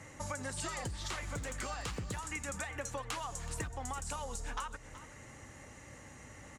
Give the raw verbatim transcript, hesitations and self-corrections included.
From the soul, straight from the gut. Y'all need to back the fuck up. Step on my toes. I